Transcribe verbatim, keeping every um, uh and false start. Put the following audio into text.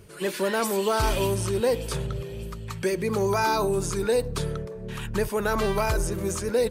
Nifuna muba uzilete, baby muba uzilete. Nifuna muba zivisilete.